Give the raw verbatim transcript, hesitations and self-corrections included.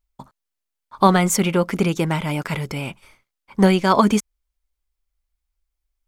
엄한 소리로 그들에게 말하여 가로되 너희가 어디서